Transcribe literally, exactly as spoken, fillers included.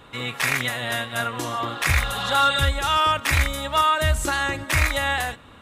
جان یار دیوار سنگیه